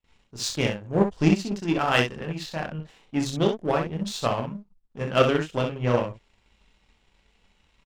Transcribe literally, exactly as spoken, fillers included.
The skin, more pleasing to the eye than any satin, is milk white in some, in others lemon yellow.